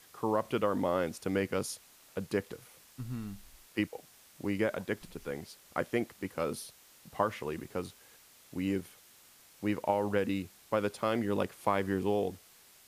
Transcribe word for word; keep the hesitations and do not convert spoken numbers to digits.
corrupted our minds to make us addictive mm-hmm. people. We get addicted to things, I think, because partially because we've we've already, by the time you're like five years old,